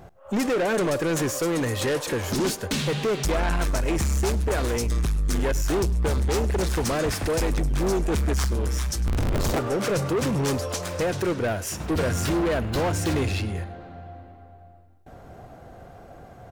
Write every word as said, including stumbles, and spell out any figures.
Liderar uma transição energética justa é ter garra para ir sempre além e assim também transformar a história de muitas pessoas. Isso é bom para todo mundo. Petrobras, o Brasil é a nossa energia.